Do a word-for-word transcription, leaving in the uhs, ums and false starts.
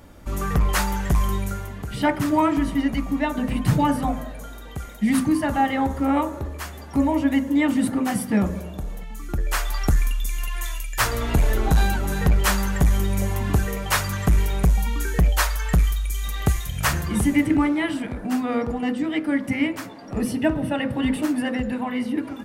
Chaque mois, je suis à découvert depuis trois ans. Jusqu'où ça va aller encore? Comment je vais tenir jusqu'au master? Et c'est des témoignages où, euh, qu'on a dû récolter, aussi bien pour faire les productions que vous avez devant les yeux,